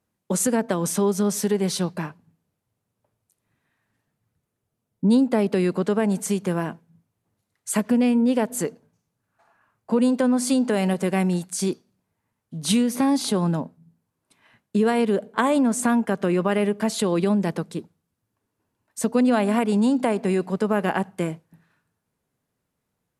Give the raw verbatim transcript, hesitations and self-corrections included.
お姿を想像するでしょうか。忍耐という言葉については、昨年にがつ、コリントの信徒への手紙いち、じゅうさん章のいわゆる愛の賛歌と呼ばれる箇所を読んだとき、そこにはやはり忍耐という言葉があって、